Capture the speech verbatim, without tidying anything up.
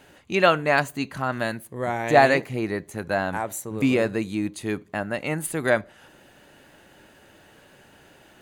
you know, nasty comments right. dedicated to them Absolutely. Via the YouTube and the Instagram.